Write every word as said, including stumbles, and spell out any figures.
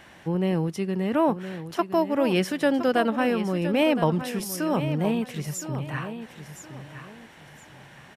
오늘 오지근해로 첫 곡으로 예수전도단 화요 모임에 멈출 수 없네 들으셨습니다.